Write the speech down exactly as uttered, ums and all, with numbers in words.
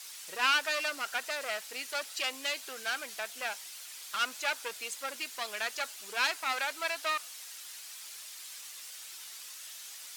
राग आयलो म्हाका त्या रेफ्रीचो चेन्नई टुर्नामेंटांतल्या आमच्या प्रतिस्पर्धी पंगडाच्या पुराय फावरात मरे तो.